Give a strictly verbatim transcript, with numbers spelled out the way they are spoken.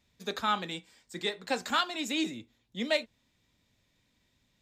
the comedy to get, because comedy is easy. You make